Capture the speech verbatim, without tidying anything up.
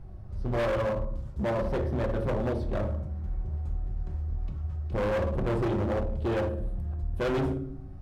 så var jag bara sex meter från Oskar på, på bensinen och för jag visste,